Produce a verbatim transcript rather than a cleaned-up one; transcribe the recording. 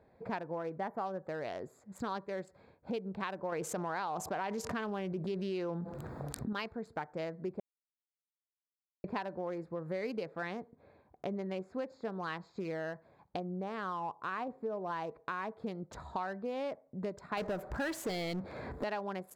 category. That's all that there is. It's not like there's hidden categories somewhere else, but I just kind of wanted to give you my perspective because the categories were very different, and then they switched them last year, and now I feel like I can target the type of person that I want to